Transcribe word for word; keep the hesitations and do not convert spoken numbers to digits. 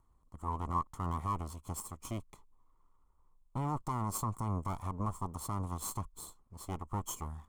The girl did not turn her head as he kissed her cheek. I looked down at something that had muffled the sound of his steps as he had approached her.